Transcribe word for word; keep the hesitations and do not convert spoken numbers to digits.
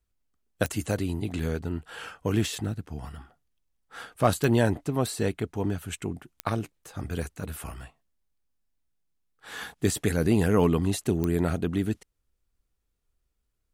Jag tittade in i glöden och lyssnade på honom. Fastän jag inte var säker på om jag förstod allt han berättade för mig. Det spelade ingen roll om historierna hade blivit